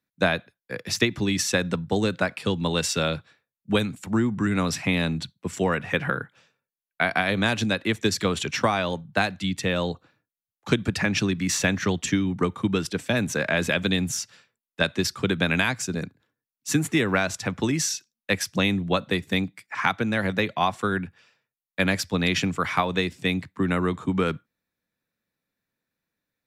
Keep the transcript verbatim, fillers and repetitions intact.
that state police said the bullet that killed Melissa went through Bruno's hand before it hit her. I, I imagine that if this goes to trial, that detail could potentially be central to Rokuba's defense as evidence that this could have been an accident. Since the arrest, have police explained what they think happened there? Have they offered an explanation for how they think Bruno Rokuba